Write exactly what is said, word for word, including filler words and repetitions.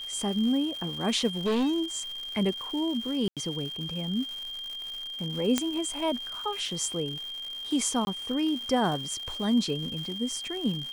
Suddenly, a rush of wings and a cool breeze awakened him, and raising his head cautiously, he saw three doves plunging into the stream.